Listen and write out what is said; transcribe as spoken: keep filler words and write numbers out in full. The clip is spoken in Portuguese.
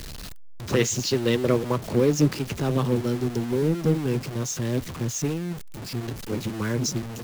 Não sei se te lembra alguma coisa, o que que tava rolando no mundo, meio que nessa época assim, filme de Marvel,